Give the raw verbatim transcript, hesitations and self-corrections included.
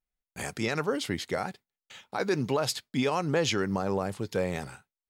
Happy anniversary, Scott. I've been blessed beyond measure in my life with Diana.